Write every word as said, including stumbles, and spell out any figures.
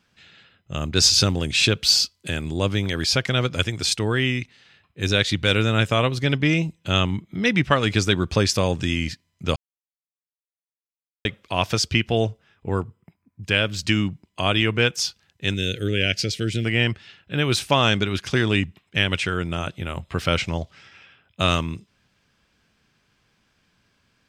um, disassembling ships and loving every second of it. I think the story is actually better than I thought it was going to be. Um, maybe partly because they replaced all the the like office people or devs do audio bits in the early access version of the game, and it was fine, but it was clearly amateur and not, you know, professional. Um,